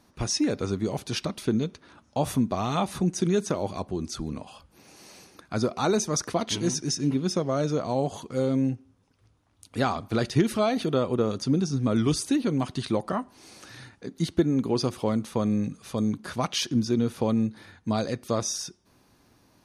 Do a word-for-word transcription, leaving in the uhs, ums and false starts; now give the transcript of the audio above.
passiert, also wie oft es stattfindet, offenbar funktioniert es ja auch ab und zu noch. Also alles, was Quatsch mhm. ist, ist in gewisser Weise auch ähm, ja vielleicht hilfreich oder oder zumindest mal lustig und macht dich locker. Ich bin ein großer Freund von von Quatsch im Sinne von mal etwas